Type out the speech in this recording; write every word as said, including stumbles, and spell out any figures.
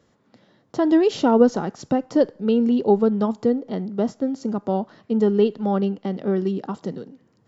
thundery showers are expected mainly over northern and western Singapore in the late morning and early afternoon